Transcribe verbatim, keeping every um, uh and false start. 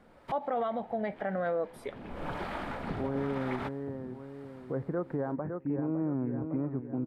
o probamos con esta nueva opción. Pues, pues creo que ambas tienen, tienen su punto.